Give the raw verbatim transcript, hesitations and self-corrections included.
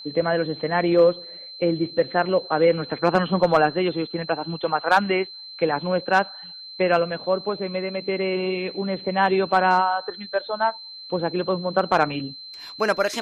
el tema de los escenarios, el dispersarlo. A ver, nuestras plazas no son como las de ellos, ellos tienen plazas mucho más grandes que las nuestras, pero a lo mejor, pues en vez de meter eh, un escenario para tres mil personas, pues aquí lo podemos montar para mil. Bueno, por ejemplo,